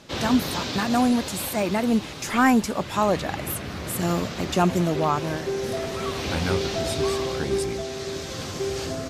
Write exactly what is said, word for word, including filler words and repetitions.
Dumb fuck, not knowing what to say, not even trying to apologize. So I jump in the water. I know that this is crazy.